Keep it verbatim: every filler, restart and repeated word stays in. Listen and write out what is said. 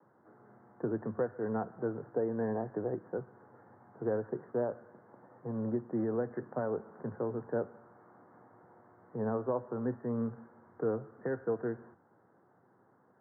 because the compressor not doesn't stay in there and activate. So we got to fix that and get the electric pilot control hooked up. And I was also missing the air filters.